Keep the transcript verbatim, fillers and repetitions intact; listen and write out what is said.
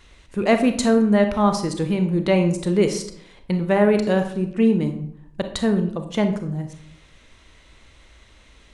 Through every tone there passes to him who deigns to list, in varied earthly dreaming, a tone of gentleness.